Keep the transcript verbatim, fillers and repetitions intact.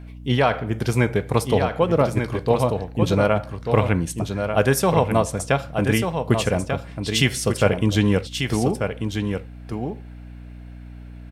І як відрізнити простого як кодера від крутого інженера-програміста. А для цього в нас в гостях Андрій Кучеренко, Chief Software Engineer ту.